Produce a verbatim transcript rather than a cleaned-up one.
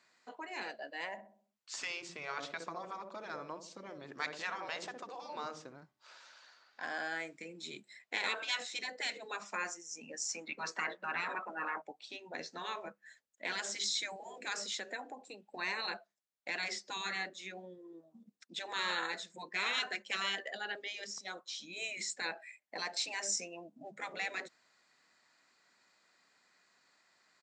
coreana, né? Sim, sim, eu acho que é só novela coreana, não necessariamente. Mas que geralmente é tudo romance, né? Ah, entendi. É, a minha filha teve uma fasezinha, assim, de gostar de dorama, quando ela era um pouquinho mais nova. Ela assistiu um, que eu assisti até um pouquinho com ela, era a história de, um, de uma advogada que ela, ela era meio, assim, autista, ela tinha, assim, um, um problema de